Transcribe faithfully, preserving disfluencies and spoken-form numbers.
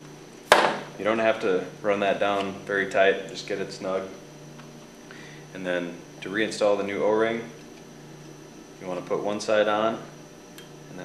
You don't have to run that down very tight, just get it snug. And then to reinstall the new O-ring, you want to put one side on